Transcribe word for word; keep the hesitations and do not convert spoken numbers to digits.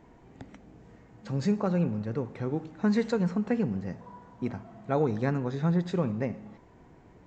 정신과적인 문제도 결국 현실적인 선택의 문제이다 라고 얘기하는 것이 현실치료인데,